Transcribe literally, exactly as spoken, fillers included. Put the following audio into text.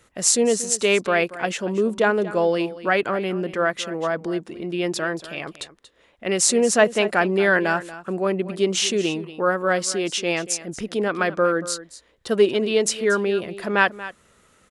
As soon as it's daybreak, I shall move down the gully, right on in the direction where I believe the Indians are encamped. And as soon as I think I'm near enough, I'm going to begin shooting wherever I see a chance and picking up my birds, till the Indians hear me and come out